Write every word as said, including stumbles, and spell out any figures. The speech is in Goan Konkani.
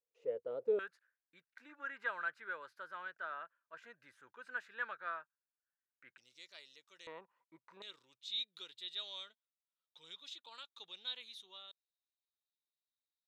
शेतांतच इतली बरी जेवणाची वेवस्था जावं येता अशें दिसूंकच नाशिल्लें म्हाका. पिकनिकेक आयिल्ले कडेन इतलें रुचीक घरचें जेवण खंय कशी कोणाक खबर ना रे ही सुवात.